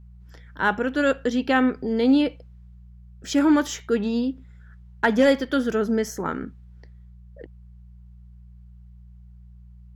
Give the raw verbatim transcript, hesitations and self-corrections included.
A proto říkám, není všeho moc škodí a dělejte to s rozmyslem.